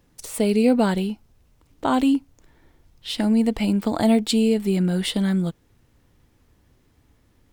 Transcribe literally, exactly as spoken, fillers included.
Say to your body, body, show me the painful energy of the emotion I'm looking